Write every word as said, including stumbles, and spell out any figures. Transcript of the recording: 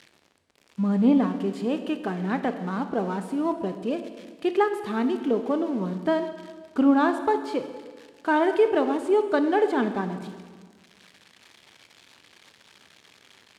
મને લાગે છે કે કર્ણાટકમાં પ્રવાસીઓ પ્રત્યે કેટલાક સ્થાનિક લોકોનું વર્તન ઘૃણાસ્પદ છે, કારણ કે પ્રવાસીઓ કન્નડ જાણતા નથી.